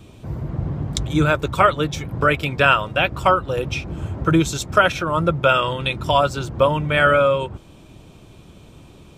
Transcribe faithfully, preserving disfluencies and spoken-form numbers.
you have the cartilage breaking down. That cartilage produces pressure on the bone and causes bone marrow